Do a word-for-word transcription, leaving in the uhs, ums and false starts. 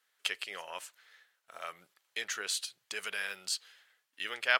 kicking off, um, interest, dividends, even capital